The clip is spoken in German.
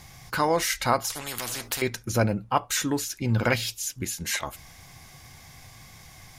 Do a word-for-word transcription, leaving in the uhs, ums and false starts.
Moskauer Staatsuniversität seinen Abschluss in Rechtswissenschaften.